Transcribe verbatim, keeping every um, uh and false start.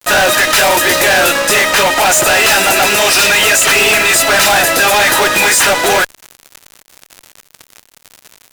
Когда убегают те, кто постоянно нам нужен, и если им не споймать, давай хоть мы с тобой.